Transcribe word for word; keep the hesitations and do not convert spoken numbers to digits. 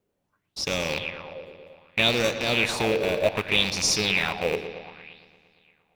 So now they're now they're so uh, Epic Games is suing Apple